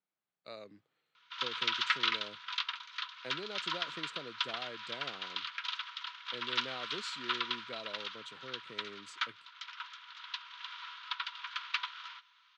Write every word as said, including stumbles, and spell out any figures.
um, Hurricane Katrina. And then after that, things kind of died down. And then now this year, we've got all a bunch of hurricanes.